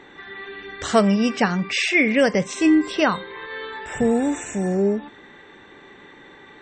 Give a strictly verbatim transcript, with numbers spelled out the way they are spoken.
捧一张炽热的心跳匍匐。